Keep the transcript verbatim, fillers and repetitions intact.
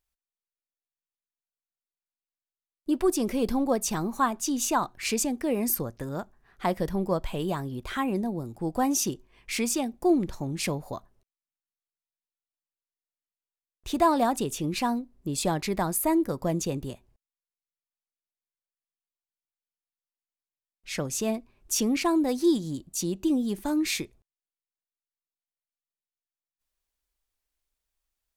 你不仅可以通过强化绩效实现个人所得，还可通过培养与他人的稳固关系，实现共同收获。提到了解情商，你需要知道三个关键点。首先，情商的意义及定义方式。